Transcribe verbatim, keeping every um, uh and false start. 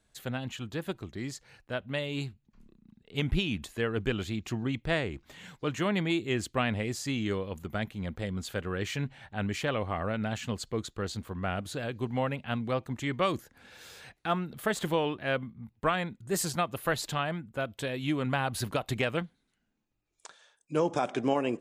financial difficulties that may impede their ability to repay. Well, joining me is Brian Hayes, C E O of the Banking and Payments Federation, and Michelle O'Hara, National Spokesperson for M A B S. Uh, good morning and welcome to you both. Um, first of all, um, Brian, this is not the first time that uh, you and M A B S have got together. No, Pat, good morning